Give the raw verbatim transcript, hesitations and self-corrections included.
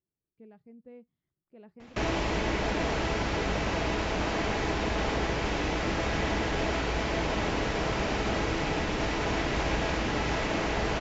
que la gente... Que la gente...